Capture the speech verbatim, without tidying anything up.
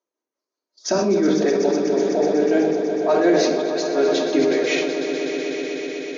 Some use a one for formula, others use search duration.